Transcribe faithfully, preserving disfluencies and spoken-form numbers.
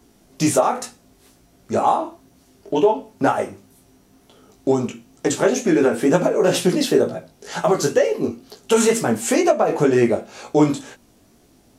die sagt ja oder nein. Und entsprechend spielt er dann Federball oder spielt nicht Federball. Aber zu denken, das ist jetzt mein Federballkollege und